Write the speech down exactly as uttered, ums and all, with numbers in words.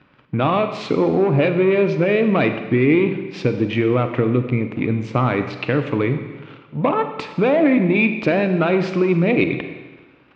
"Not so heavy as they might be," said the Jew, after looking at the insides carefully, "but very neat and nicely made."